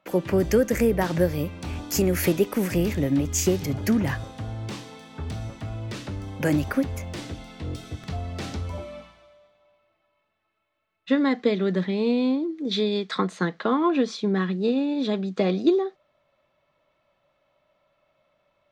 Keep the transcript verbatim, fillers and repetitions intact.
Propos d'Audrey Barberet qui nous fait découvrir le métier de doula. Bonne écoute. Je m'appelle Audrey, j'ai trente-cinq ans, je suis mariée, j'habite à Lille.